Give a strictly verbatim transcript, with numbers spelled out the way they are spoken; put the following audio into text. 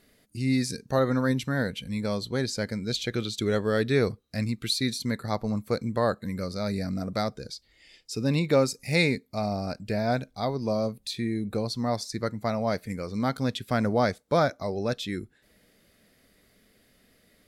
he's part of an arranged marriage. And he goes, wait a second, this chick will just do whatever I do. And he proceeds to make her hop on one foot and bark. And he goes, oh yeah, I'm not about this. So then he goes, hey, uh, Dad, I would love to go somewhere else to see if I can find a wife. And he goes, I'm not going to let you find a wife, but I will let you